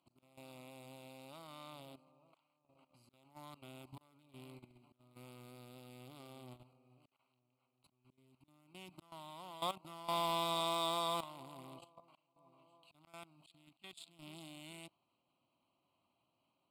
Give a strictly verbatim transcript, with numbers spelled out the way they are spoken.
زمان بریده تو میدونی داداش که من چی کشیدم